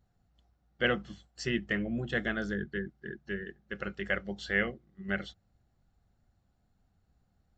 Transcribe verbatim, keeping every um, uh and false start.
Pero pues sí, tengo muchas ganas de, de, de, de- de practicar boxeo. Me res-